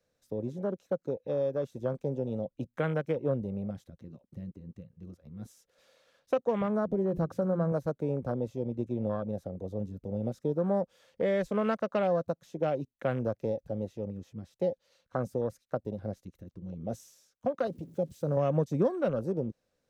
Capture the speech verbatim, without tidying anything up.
オリジナル企画、えー、題してじゃんけんジョニーの一巻だけ読んでみましたけど、てんてんてんでございます。昨今漫画アプリでたくさんの漫画作品試し読みできるのは皆さんご存知だと思いますけれども、えー、その中から私が一巻だけ試し読みをしまして、感想を好き勝手に話していきたいと思います。今回ピックアップしたのは、もうちょっと読んだのは随分